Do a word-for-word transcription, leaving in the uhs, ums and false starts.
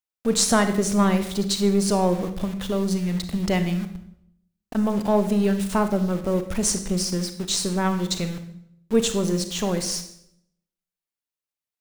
Which side of his life did she resolve upon closing and condemning? Among all the unfathomable precipices which surrounded him, which was his choice?